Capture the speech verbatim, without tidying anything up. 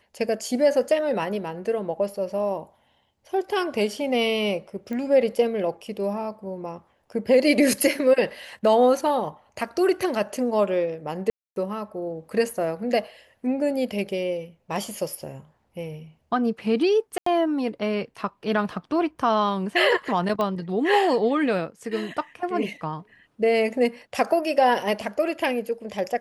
제가 집에서 잼을 많이 만들어 먹었어서 설탕 대신에 그 블루베리 잼을 넣기도 하고 막 그 베리류 잼을 넣어서 닭도리탕 같은 거를 만들기도 하고 그랬어요. 근데 은근히 되게 맛있었어요. 예. 아니, 베리잼에 닭이랑 닭도리탕 생각도 안 해봤는데 너무 어울려요. 지금 딱 해보니까. 네, 근데 닭고기가, 아니, 닭도리탕이 조금 달짝